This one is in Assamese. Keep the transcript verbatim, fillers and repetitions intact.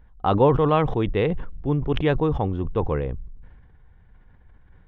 আগৰতলাৰ সৈতে পোনপটীয়াকৈ সংযুক্ত কৰে।